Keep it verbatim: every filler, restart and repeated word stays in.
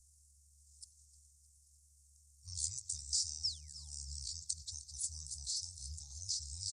Ezekiel said over in Ezekiel chapter three, verse seven, the house of